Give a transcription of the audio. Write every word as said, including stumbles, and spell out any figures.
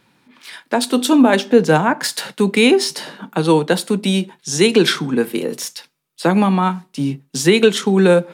Dass du zum Beispiel sagst, du gehst, also dass du die Segelschule wählst. Sagen wir mal, die Segelschule